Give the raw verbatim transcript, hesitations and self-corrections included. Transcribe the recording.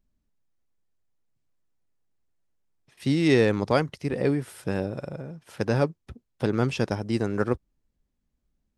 في مطاعم كتير قوي في في دهب، في الممشى تحديدا. جربت